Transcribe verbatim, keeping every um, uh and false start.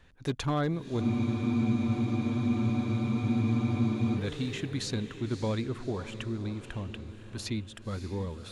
at the time when that he should be sent with a body of horse to relieve Taunton, besieged by the Royalists.